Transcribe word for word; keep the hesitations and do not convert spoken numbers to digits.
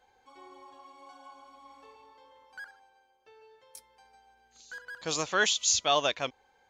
Because the first spell that comes